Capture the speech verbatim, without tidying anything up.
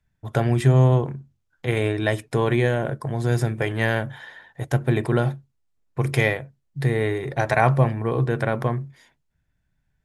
Me gusta mucho eh, la historia, cómo se desempeña estas películas, porque te atrapan, bro, te atrapan.